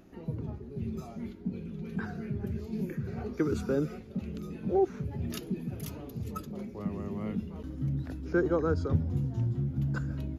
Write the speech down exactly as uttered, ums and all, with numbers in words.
Give it a spin. Oof. Wow, wow, wow. Shit, you got there, Sam.